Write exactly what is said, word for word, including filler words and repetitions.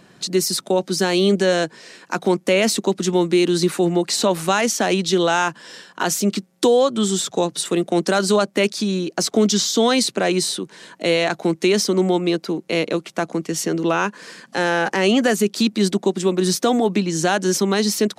desses corpos ainda acontece. O Corpo de Bombeiros informou que só vai sair de lá assim que todos os corpos forem encontrados, ou até que as condições para isso é, aconteçam. No momento é, é o que está acontecendo lá. Uh, ainda as equipes do Corpo de Bombeiros estão mobilizadas, são mais de cento